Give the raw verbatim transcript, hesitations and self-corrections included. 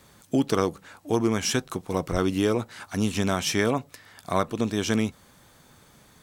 útorok urobíme všetko podľa pravidiel a nič nenašiel, ale potom tie ženy